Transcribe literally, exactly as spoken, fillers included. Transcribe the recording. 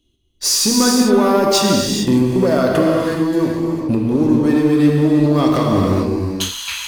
Simanyi lwaki enkuba yatonnya nnyo mu buwuluberebere bw'omwaka guno.